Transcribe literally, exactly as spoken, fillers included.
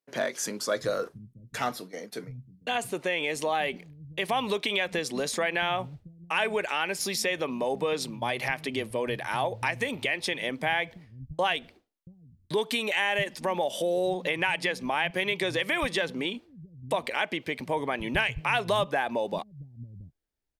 Pack seems like a console game to me. That's the thing is like, if I'm looking at this list right now, I would honestly say the M O B As might have to get voted out. I think Genshin Impact, like looking at it from a whole and not just my opinion, because if it was just me, fuck it, I'd be picking Pokemon Unite. I love that M O B A.